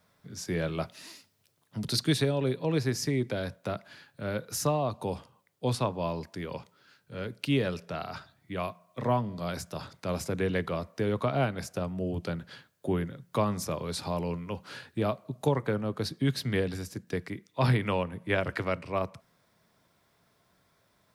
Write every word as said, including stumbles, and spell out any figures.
siellä. Mutta siis kyse oli, oli siis siitä, että saako osavaltio kieltää ja rangaista tällaista delegaattia, joka äänestää muuten kuin kansa olisi halunnut. Ja korkein oikeus yksimielisesti teki ainoan järkevän ratkaisun.